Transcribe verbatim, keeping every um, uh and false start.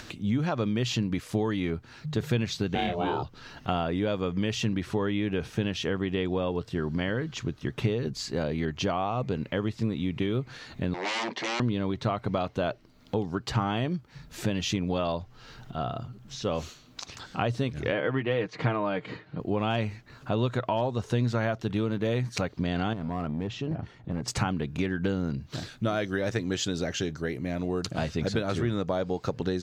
You have a mission before you to finish the day well. Uh, you have a mission before you to finish every day well with your marriage, with your kids, uh, your job, and everything that you do. And long term, you know, we talk about that over time, finishing well. Uh, so I think yeah. every day it's kind of like when I, I look at all the things I have to do in a day, it's like, man, I am on a mission, yeah. and it's time to get her done. Yeah. No, I agree. I think mission is actually a great man word. I think I've been, so I was too. reading the Bible a couple days